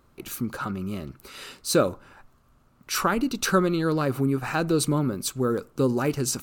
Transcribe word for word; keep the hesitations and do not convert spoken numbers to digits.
it from coming in. So try to determine in your life when you've had those moments where the light has